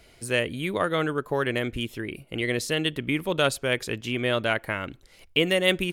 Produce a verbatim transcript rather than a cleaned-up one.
is that you are going to record an M P three, and you're going to send it to beautiful dust specks at gmail dot com. In that M P